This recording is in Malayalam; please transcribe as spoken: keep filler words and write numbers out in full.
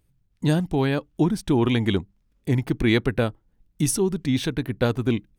ഞാൻ പോയ ഒരു സ്റ്റോറിലെങ്കിലും എനിക്ക് പ്രിയപ്പെട്ട ഇസോദ് ടി ഷട്ട് കിട്ടാത്തതിൽ